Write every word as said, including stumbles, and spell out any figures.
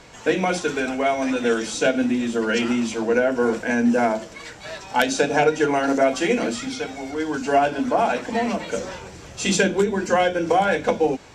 They must have been well into their seventies or eighties or whatever, and uh, I said, how did you learn about Gino? She said, well, we were driving by. Come on up, Coach. She said, we were driving by a couple